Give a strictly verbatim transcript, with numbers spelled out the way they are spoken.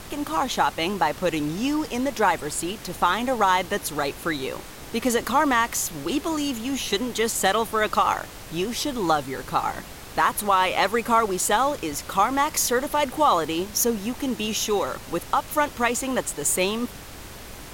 in car shopping by putting you in the driver's seat to find a ride that's right for you. Because at CarMax, we believe you shouldn't just settle for a car. You should love your car. That's why every car we sell is CarMax certified quality, so you can be sure, with upfront pricing that's the same